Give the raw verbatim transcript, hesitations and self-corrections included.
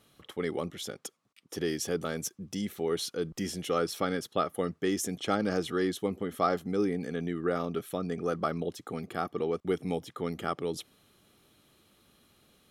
twenty-one percent. Today's headlines: D-Force, a decentralized finance platform based in China, has raised one point five million dollars in a new round of funding led by Multicoin Capital, with, with Multicoin Capital's